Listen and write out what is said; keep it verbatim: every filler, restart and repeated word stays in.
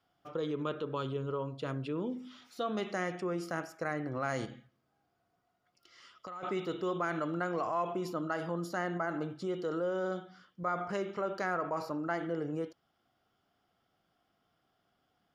ប្រិយមិត្តរបស់យើងរងចាំយូរសូមមេត្តាជួយ Subscribe និង Like ក្រោយពីទទួលបានដំណឹងល្អពីសម្ដេចហ៊ុនសែនបានបញ្ជាទៅលើបាទ page ផ្លូវការរបស់សម្ដេចនៅល្ងាច